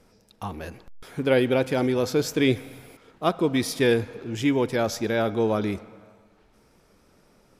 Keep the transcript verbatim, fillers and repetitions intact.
Amen. Drahí bratia a milé sestry, ako by ste v živote asi reagovali,